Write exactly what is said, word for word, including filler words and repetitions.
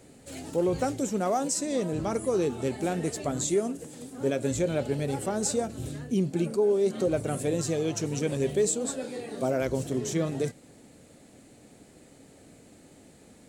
Por lo tanto, es un avance en el marco del, del plan de expansión de la atención a la primera infancia. Implicó esto la transferencia de ocho millones de pesos para la construcción de